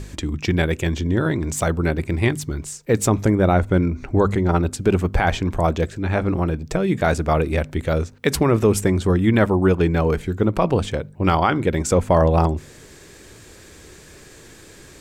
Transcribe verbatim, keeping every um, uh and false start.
to genetic engineering and cybernetic enhancements. It's something that I've been working on. It's a bit of a passion project, and I haven't wanted to tell you guys about it yet because it's one of those things where you never really know if you're going to publish it. Well, now I'm getting so far along.